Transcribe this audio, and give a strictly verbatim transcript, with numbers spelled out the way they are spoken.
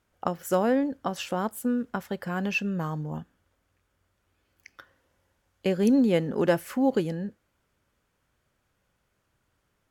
auf Säulen aus schwarzem afrikanischem Marmor. Erinien oder Furien